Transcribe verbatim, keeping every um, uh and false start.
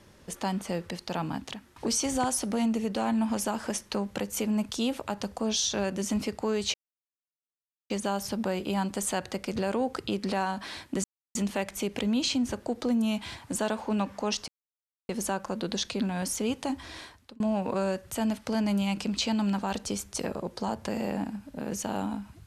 Дистанція півтора метри. Усі засоби індивідуального захисту працівників, а також дезінфікуючі засоби і антисептики для рук, і для дезінфекції приміщень закуплені за рахунок коштів закладу дошкільної освіти, тому це не вплине ніяким чином на вартість оплати за